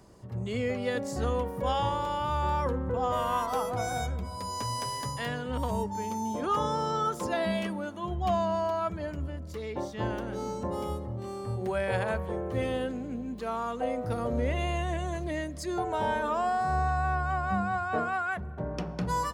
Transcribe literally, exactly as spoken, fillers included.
near yet so far apart, and hoping you'll say with a warm invitation, where have you been, darling? Come in into my heart.